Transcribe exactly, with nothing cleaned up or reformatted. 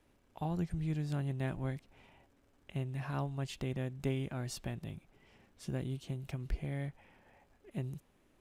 all the computers on your network and how much data they are spending, so that you can compare and